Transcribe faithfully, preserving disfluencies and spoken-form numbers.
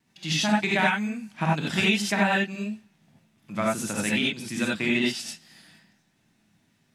die Stadt gegangen, hat eine Predigt gehalten. Und was ist das Ergebnis dieser Predigt?